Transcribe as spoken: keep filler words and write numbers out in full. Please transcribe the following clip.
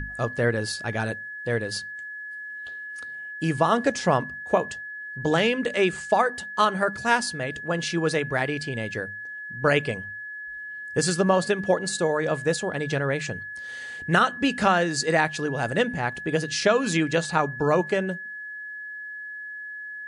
Oh, there it is. I got it. There it is. Ivanka Trump, quote, blamed a fart on her classmate when she was a bratty teenager. Breaking. This is the most important story of this or any generation. Not because it actually will have an impact, because it shows you just how broken